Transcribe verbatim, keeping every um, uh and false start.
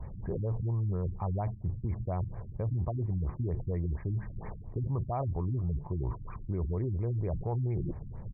και έχουν αλλάξει πίστα, έχουν πάντα δημοσίες έγερσης και έχουμε πάρα πολλούς νεκρούς. Πληροφορίες λένε ότι ακόμη